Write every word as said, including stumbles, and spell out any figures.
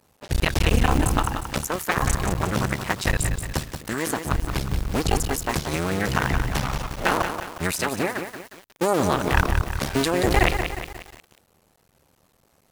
Get paid on the spot, so fast you'll wonder what the catch is. There is a fight. We just respect you and your time. Oh, you're still here. Roll along now. Enjoy your day.